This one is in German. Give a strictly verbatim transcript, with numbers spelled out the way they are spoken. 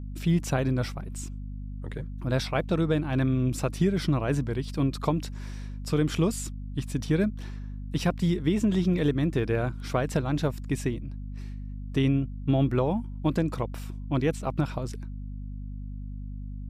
viel Zeit in der Schweiz. Okay. Und er schreibt darüber in einem satirischen Reisebericht und kommt zu dem Schluss, ich zitiere, ich habe die wesentlichen Elemente der Schweizer Landschaft gesehen. Den Mont Blanc und den Kropf. Und jetzt ab nach Hause.